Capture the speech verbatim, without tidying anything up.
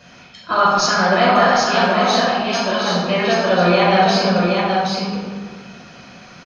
A la façana dreta s'hi ha força finestres amb pedra treballada amb